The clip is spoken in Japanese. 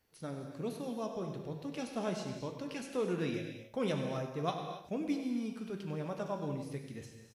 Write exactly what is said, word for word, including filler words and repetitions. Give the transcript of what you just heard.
つなぐクロスオーバーポイントポッドキャスト配信ポッドキャストルルイエ。今夜もお相手はコンビニに行く時も山高帽にステッキです。